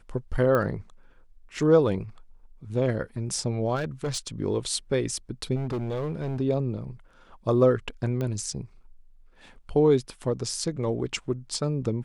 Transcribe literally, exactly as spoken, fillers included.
preparing, drilling, there in some wide vestibule of space between the known and the unknown, alert and menacing, poised for the signal which would send them